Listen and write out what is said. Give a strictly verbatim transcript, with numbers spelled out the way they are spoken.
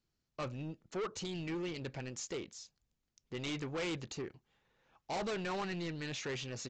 of fourteen newly independent states. They needed to weigh the two. Although no one in the administration has